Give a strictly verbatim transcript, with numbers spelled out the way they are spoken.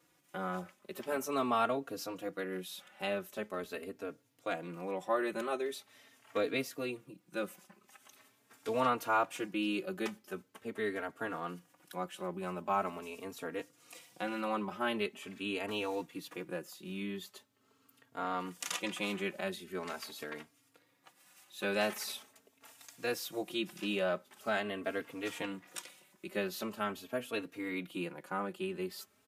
Uh, it depends on the model, because some typewriters have typewriters that hit the platen a little harder than others. But basically, the the one on top should be a good, the paper you're going to print on. Well, actually, it'll be on the bottom when you insert it. And then the one behind it should be any old piece of paper that's used. Um, you can change it as you feel necessary. So that's, this will keep the uh, platen in better condition, because sometimes, especially the period key and the comma key, they